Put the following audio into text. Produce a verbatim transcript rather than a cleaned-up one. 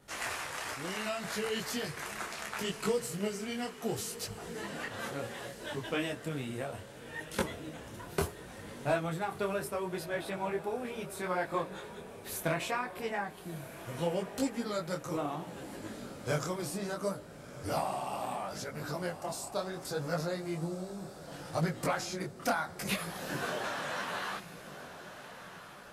Jančoviče, ty koc zmrzli na kost. No, úplně tvý, ale... Ale možná v tomhle stavu bychom ještě mohli použít, třeba jako strašáky nějaký. Jako odpudidle takový. No. Jako myslíš, jako... Já, že bychom je postavili před veřejný dům, aby plašili ptáky.